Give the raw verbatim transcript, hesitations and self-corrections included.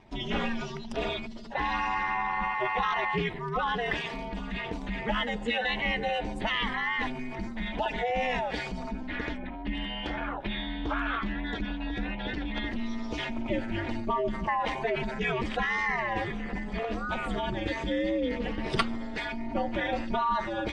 We gotta keep running, running till the end of time. Oh yeah. If you both have faith, you'll find a sunny day. Don't be bothered.